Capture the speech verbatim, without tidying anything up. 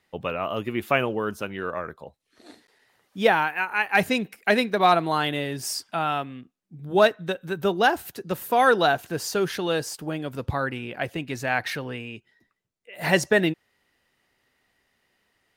but I'll, I'll give you final words on your article. Yeah, I, I think I think the bottom line is um, what the, the the left, the far left, the socialist wing of the party, I think is actually has been in